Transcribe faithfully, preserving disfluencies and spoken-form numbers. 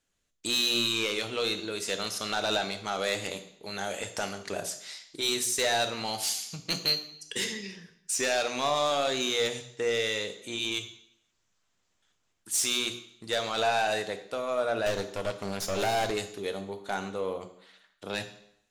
Y ellos lo, lo hicieron sonar a la misma vez, eh, una vez estando en clase. Y se armó. Se armó y este, y sí, llamó a la directora, la directora comenzó a hablar y estuvieron buscando